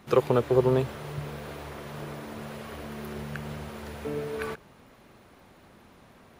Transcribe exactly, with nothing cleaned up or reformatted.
Trochu nepohodlný.